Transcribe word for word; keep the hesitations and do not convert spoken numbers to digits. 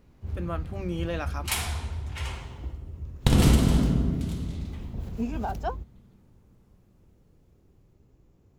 เป็นวันพรุ่งนี้เลยล่ะครับ 이게 맞아?